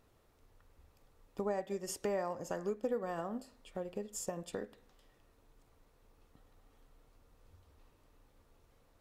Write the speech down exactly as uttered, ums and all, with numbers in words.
the way I do this bail is I loop it around, try to get it centered.